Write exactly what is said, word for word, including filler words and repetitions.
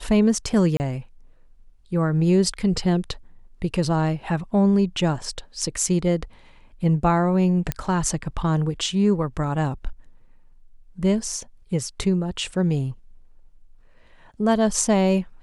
famous Tillier, your amused contempt because I have only just succeeded in borrowing the classic upon which you were brought up. This is too much for me. Let us say,